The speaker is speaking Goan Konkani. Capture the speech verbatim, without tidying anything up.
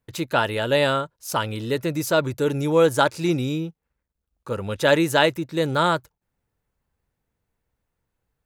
हीं कार्यालयां सांगिल्ल्या त्या दिसांभीतर निवळ जातलीं न्ही? कर्मचारी जाय तितले नात.